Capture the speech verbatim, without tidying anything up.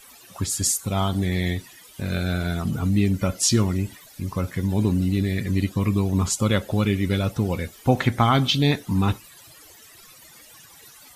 queste strane eh, ambientazioni, in qualche modo mi viene, mi ricordo una storia a cuore rivelatore, poche pagine ma